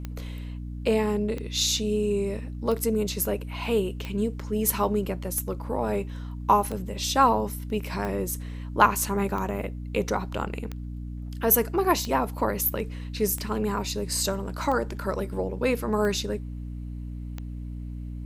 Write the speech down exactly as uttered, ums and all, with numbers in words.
And she looked at me and she's like, hey, can you please help me get this LaCroix off of this shelf, because last time I got it, it dropped on me. I was like, oh my gosh, yeah, of course. Like, she's telling me how she like stood on the cart, the cart like rolled away from her. She like